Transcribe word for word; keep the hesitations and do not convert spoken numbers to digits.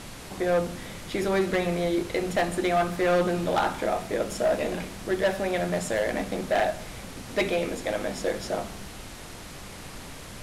field. She's always bringing the intensity on field and the laughter off field, so I think we're definitely going to miss her, and I think that the game is going to miss her. So.